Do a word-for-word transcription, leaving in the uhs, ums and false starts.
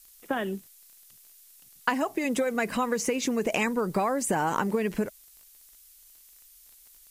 Fun. I hope you enjoyed my conversation with Amber Garza. I'm going to put